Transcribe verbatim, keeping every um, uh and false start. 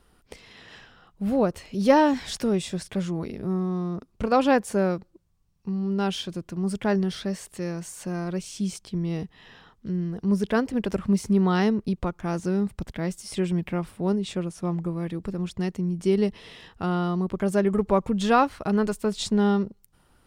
Вот, я что еще скажу? Продолжается наше это музыкальное шествие с российскими музыкантами, которых мы снимаем и показываем в подкасте «Сережа Микрофон». Еще раз вам говорю, потому что на этой неделе мы показали группу Акуджав. Она достаточно